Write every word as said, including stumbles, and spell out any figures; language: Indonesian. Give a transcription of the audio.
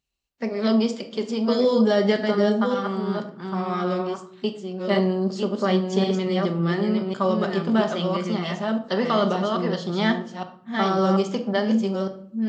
Teknik logistik sih, gue belajar tentang uh, logistik sih, dan supply chain management. Kalau itu bahasa Inggrisnya ya, tapi kalau bahasa Indonesianya uh, logistik dan